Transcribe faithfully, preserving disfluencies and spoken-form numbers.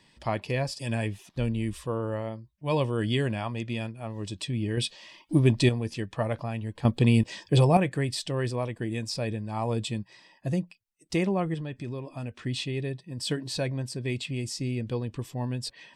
podcast, and I've known you for uh, well over a year now, maybe on onwards of two years. We've been dealing with your product line, your company, and there's a lot of great stories, a lot of great insight and knowledge. And I think data loggers might be a little unappreciated in certain segments of H V A C and building performance.